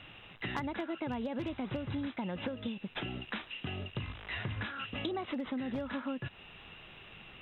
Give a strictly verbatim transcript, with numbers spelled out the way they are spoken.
あなた方は破れた臓器以下の造形物。今すぐその両方を